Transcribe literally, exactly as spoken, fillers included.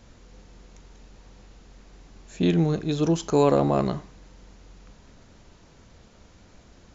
фильмы из русского романа